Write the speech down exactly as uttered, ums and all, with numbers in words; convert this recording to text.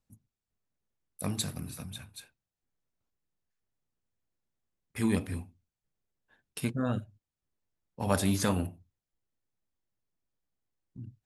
남자, 남자, 남자, 남자. 배우야, 배우. 걔가, 어, 맞아, 이장호.